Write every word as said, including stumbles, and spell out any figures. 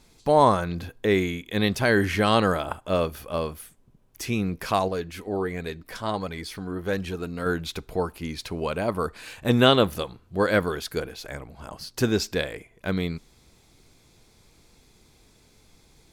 spawned a an entire genre of of teen college-oriented comedies, from Revenge of the Nerds to Porky's to whatever, and none of them were ever as good as Animal House to this day. I mean,